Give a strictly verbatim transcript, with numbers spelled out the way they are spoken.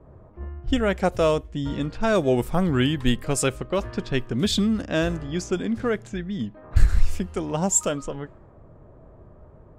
Here I cut out the entire war with Hungary because I forgot to take the mission and used an incorrect C V. I think the last time someone